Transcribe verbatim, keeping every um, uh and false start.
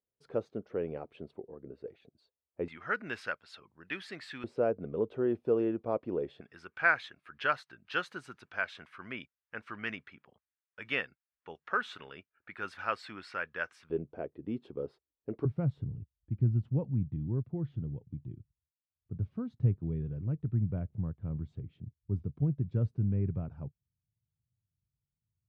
custom training options for organizations. As you heard in this episode, reducing suicide in the military-affiliated population is a passion for Justin, just as it's a passion for me and for many people. Again, both personally, because of how suicide deaths have impacted each of us, and professionally, because it's what we do or a portion of what we do. But the first takeaway that I'd like to bring back from our conversation was the point that Justin made about how